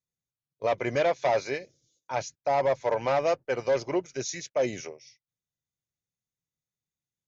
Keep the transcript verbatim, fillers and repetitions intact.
La primera fase estava formada per dos grups de sis països.